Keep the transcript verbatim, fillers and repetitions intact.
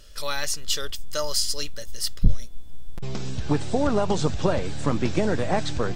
class in church fell asleep at this point. With four levels of play, from beginner to expert,